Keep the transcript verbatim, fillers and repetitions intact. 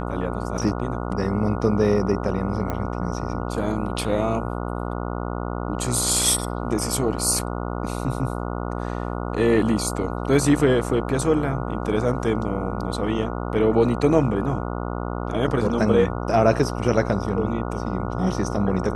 italianos de Sí, Argentina. de un montón de, de italianos en Argentina, sí, sí. O sea, mucha, muchos decisores. Eh, listo. Entonces sí, fue, fue Piazzolla. Interesante, no, no sabía. Pero bonito nombre, ¿no? A mí me parece un Por tan, nombre ahora que escuchar la canción, bonito. sí, a ver si es tan bonita